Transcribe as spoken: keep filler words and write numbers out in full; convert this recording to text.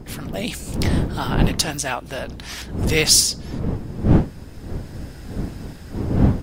differently, uh, and it turns out that this